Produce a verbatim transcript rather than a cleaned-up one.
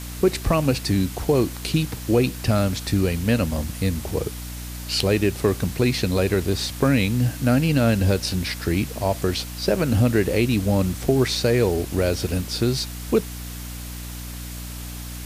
which promised to, quote, keep wait times to a minimum, end quote. Slated for completion later this spring, ninety-nine Hudson Street offers seven hundred eighty-one for-sale residences with